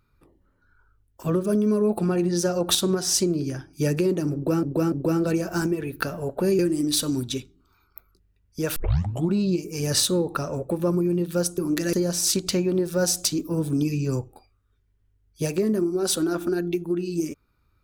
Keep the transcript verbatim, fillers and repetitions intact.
Oluvannyuma lw'okumaliriza okusoma siniya yagenda mu ggwanga lya Amerika okweyo n'emisomo gye. Diguli ye eyasooka okuva mu University ya City University of New York. Yagenda mu maaso n'afuna diguli ye